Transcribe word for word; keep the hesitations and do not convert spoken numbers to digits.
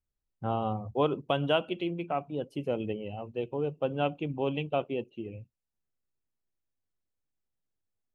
हाँ, और पंजाब की टीम भी काफी अच्छी चल रही है, आप देखोगे पंजाब की बॉलिंग काफी अच्छी है।